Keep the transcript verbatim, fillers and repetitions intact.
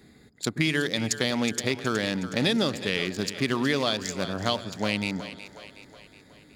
So Peter and his family take her in, and in those days, as Peter realizes that her health is waning,